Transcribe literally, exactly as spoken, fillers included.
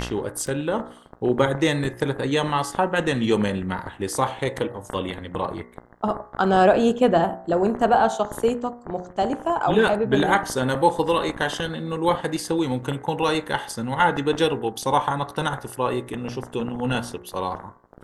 امشي واتسلى، وبعدين الثلاث ايام مع اصحابي، بعدين اليومين مع اهلي. صح هيك الافضل يعني برايك؟ اه انا رأيي كده، لو انت بقى شخصيتك مختلفة او لا حابب ان بالعكس، انا باخذ رايك عشان انه الواحد يسويه، ممكن يكون رايك احسن وعادي بجربه. بصراحه انا اقتنعت في رايك، انه شفته انه مناسب صراحه.